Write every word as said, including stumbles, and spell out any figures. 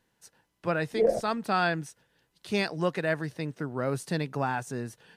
But I think yeah. sometimes you can't look at everything through rose-tinted glasses.